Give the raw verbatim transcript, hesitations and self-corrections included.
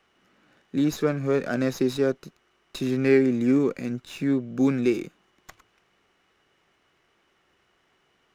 Lee Seng Huat, Anastasia Tjendri Liew and Chew Boon Lay